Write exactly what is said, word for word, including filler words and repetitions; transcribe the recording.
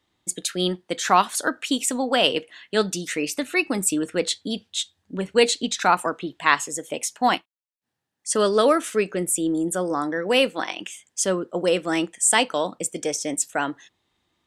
between the troughs or peaks of a wave, you'll decrease the frequency with which each with which each trough or peak passes a fixed point. So a lower frequency means a longer wavelength. So a wavelength cycle is the distance from